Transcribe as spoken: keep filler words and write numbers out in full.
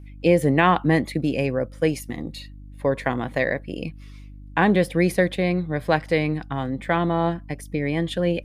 is not meant to be a replacement for trauma therapy. I'm just researching, reflecting on trauma experientially